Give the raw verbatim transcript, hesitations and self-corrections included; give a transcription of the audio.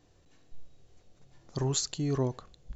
русский рок